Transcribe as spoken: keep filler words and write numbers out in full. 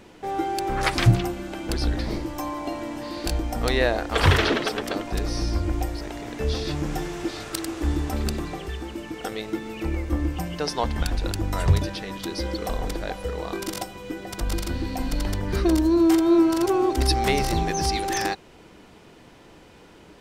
Wizard. Oh yeah, I was gonna say about this. I mean, it does not matter. Alright, we need to change this as well. We've had it for a while. It's amazing that this even had.